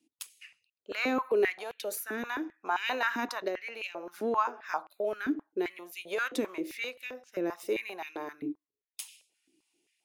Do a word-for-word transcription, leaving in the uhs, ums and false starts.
Leo kuna joto sana, maana hata dalili ya mvua hakuna na nyuzi joto imefika thelathini na nane.